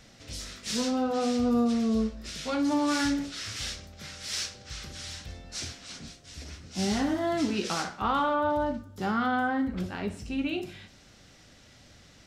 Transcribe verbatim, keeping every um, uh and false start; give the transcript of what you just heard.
Whoa, one more. And we are all done with ice skating.